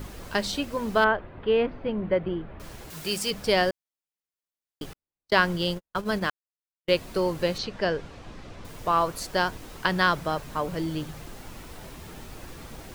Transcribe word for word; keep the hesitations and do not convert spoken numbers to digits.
ꯑꯁꯤꯒꯨꯝꯕ ꯀꯦꯁꯁꯤꯡꯗꯗꯤ ꯗꯤꯖꯤꯇꯦꯜ ꯆꯥꯡꯌꯦꯡ ꯑꯃꯅ ꯔꯦꯛꯇꯣꯚꯦꯁꯤꯀꯜ ꯄꯥꯎꯆꯇ ꯑꯅꯥꯕ ꯐꯥꯎꯍꯜꯂꯤ꯫